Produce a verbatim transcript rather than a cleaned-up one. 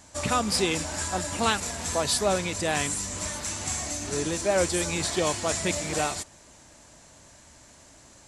Comes in and plant by slowing it down. The libero doing his job by picking it up.